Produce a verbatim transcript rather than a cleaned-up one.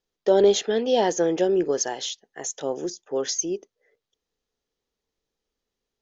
دانشمندی از آنجا میگذشت. از طاووس پرسید: